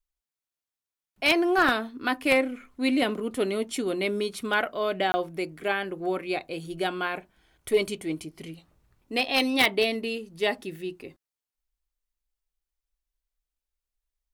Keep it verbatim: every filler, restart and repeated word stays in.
En ng'a ma Ker William Ruto ne ochiwo ne mich mar Order of the Grand Warrior e higa mar twenty twenty-three? Ne en nyadendi Jackie Vike.